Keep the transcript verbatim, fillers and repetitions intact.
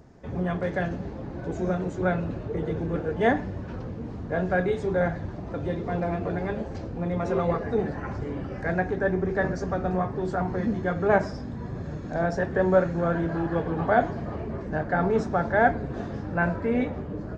menyampaikan usulan-usulan P J Gubernurnya, dan tadi sudah terjadi pandangan-pandangan mengenai masalah waktu, karena kita diberikan kesempatan waktu sampai tiga belas September dua ribu dua puluh empat. Nah, kami sepakat nanti